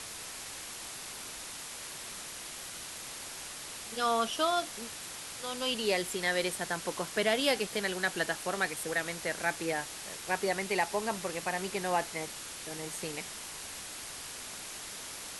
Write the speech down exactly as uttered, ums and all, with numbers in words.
No, yo no, no iría al cine a ver esa tampoco. Esperaría que esté en alguna plataforma que seguramente rápida, rápidamente la pongan porque para mí que no va a tener en el cine.